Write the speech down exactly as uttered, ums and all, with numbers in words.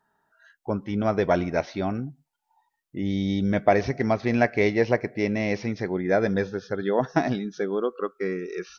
continua de validación. Y me parece que más bien la que ella es la que tiene esa inseguridad en vez de ser yo el inseguro. Creo que es